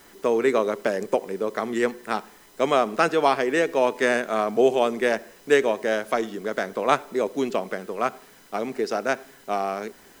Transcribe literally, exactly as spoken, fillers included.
到呢個嘅病毒嚟到感染嚇。咁啊唔單止話係呢一個嘅誒武漢嘅呢一個嘅肺炎嘅病毒啦，呢個冠狀病毒啦。啊咁其實咧啊